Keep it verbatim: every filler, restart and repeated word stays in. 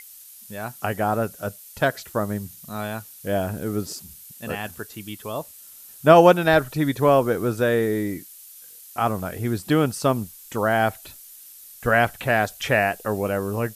Yeah. I got a, a text from him. Oh, yeah? Yeah, it was... An uh, ad for T B twelve? No, it wasn't an ad for T B twelve. It was a... I don't know. He was doing some draft... draft cast chat or whatever. Like,